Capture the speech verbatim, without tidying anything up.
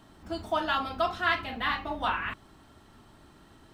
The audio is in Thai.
คือคนเรามันก็พลาดกันได้ปะวะ